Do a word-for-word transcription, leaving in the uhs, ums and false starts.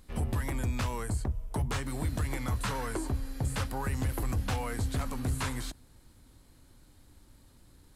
Who bringing the noise? Go baby, we bringing out toys. Separate men from the boys. Chop them be singing shit.